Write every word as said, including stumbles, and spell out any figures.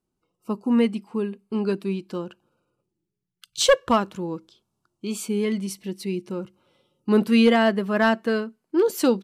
făcu medicul îngăduitor. Ce patru ochi? Zise el disprețuitor. Mântuirea adevărată nu se